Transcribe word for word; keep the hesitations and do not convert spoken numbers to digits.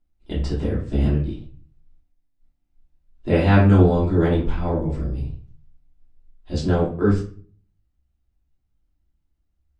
and to their vanity. They have no longer any power over me, as no earth